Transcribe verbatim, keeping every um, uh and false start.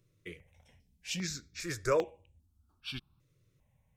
She's she's dope. She's